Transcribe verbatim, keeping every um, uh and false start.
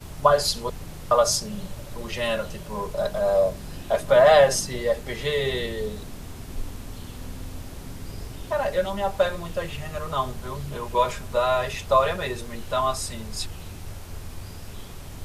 Mas se você fala assim, o gênero tipo é, é, F P S, R P G... Cara, eu não me apego muito a gênero não, viu? Eu gosto da história mesmo, então assim...